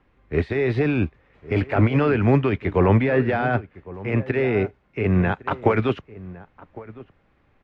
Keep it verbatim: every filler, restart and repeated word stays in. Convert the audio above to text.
Ese es el, el camino del mundo, y que Colombia ya entre en acuerdos